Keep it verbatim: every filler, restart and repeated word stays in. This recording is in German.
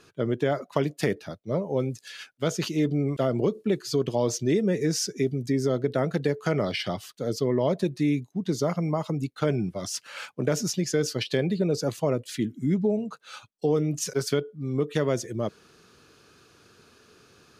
damit der Qualität hat. Ne? Und was ich eben da im Rückblick so draus nehme, ist eben dieser Gedanke der Könnerschaft. Also Leute, die gute Sachen machen, die können was. Und das ist nicht selbstverständlich und es erfordert viel Übung und es wird möglicherweise immer